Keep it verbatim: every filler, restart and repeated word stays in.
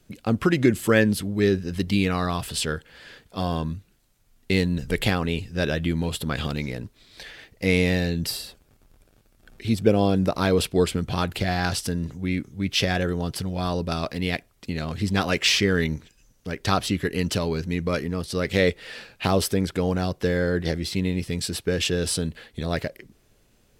I'm pretty good friends with the D N R officer um, in the county that I do most of my hunting in. And he's been on the Iowa Sportsman podcast, and we, we chat every once in a while about any, you know, he's not like sharing like top secret intel with me, but, you know, it's like, hey, how's things going out there? Have you seen anything suspicious? And, you know, like I,